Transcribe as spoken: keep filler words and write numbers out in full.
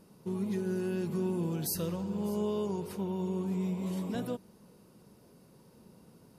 گل سراپایی